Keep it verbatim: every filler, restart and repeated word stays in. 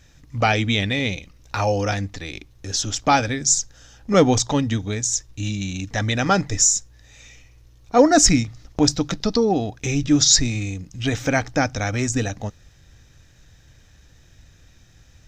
Va y viene ahora entre sus padres, nuevos cónyuges y también amantes. Aún así, puesto que todo ello se refracta a través de la